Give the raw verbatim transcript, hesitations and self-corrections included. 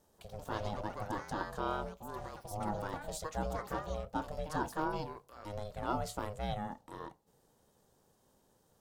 You can find me at michael black dot com. You can buy Chris the Drummer Company at buckaroo dot com. And then you can always find Vader at